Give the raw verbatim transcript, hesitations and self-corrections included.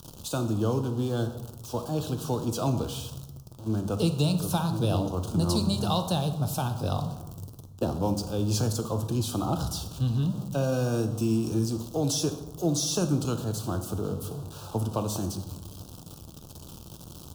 staan de Joden weer voor, eigenlijk voor iets anders? Dat, ik denk dat vaak wel. Natuurlijk niet altijd, maar vaak wel. Ja, want uh, je schrijft ook over Dries van Acht. Mm-hmm. Uh, die natuurlijk ontzettend, ontzettend druk heeft gemaakt voor de, voor, over de Palestijnse